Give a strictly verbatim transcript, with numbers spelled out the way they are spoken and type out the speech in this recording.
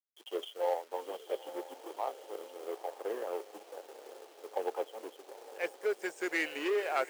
situation dans un statut de diplomate, je répondrai à aucune convocation de ce genre. Est-ce que ce serait lié à